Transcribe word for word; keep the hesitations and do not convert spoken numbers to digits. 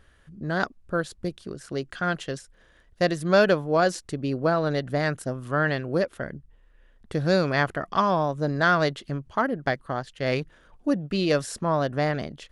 not perspicuously conscious that his motive was to be well in advance of Vernon Whitford, to whom, after all, the knowledge imparted by Crossjay would be of small advantage.